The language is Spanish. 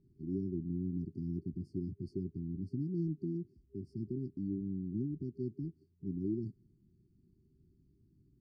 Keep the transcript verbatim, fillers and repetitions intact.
salida de un nuevo mercado de capacidad especial para almacenamiento, etcétera, y un nuevo paquete de medidas